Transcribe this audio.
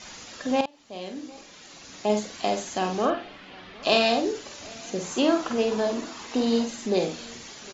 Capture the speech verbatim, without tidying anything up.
Claire Tam, S S Sarma, and Cecil Clement T. Smith.